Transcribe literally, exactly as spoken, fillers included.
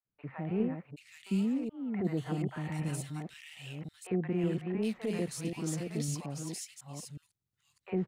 Dejaré y te desampararé. Hebreos trece, versículo cinco. El